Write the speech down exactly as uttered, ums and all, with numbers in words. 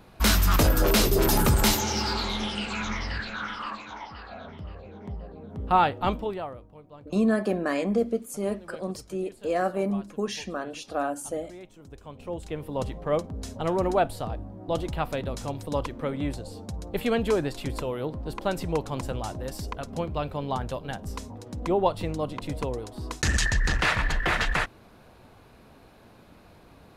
Hi, I'm Paul Yarrow. Wiener Gemeindebezirk und die Erwin-Puschmann-Straße. Creator of the control scheme for Logic Pro, and I run a website, logic cafe dot com, for Logic Pro users. If you enjoy this tutorial, there's plenty more content like this at point blank online dot net. You're watching Logic Tutorials.